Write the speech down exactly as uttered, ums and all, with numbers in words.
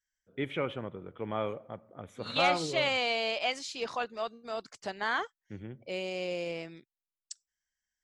אי אפשר לשנות את זה, כלומר, השכר... יש איזושהי יכולת מאוד מאוד קטנה,